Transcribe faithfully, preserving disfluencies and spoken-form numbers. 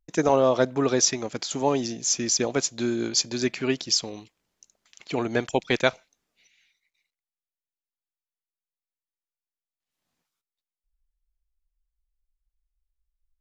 était dans le Red Bull Racing. En fait, souvent, ils- c'est c'est- en fait, c'est deux, c'est deux écuries qui sont, qui ont le même propriétaire.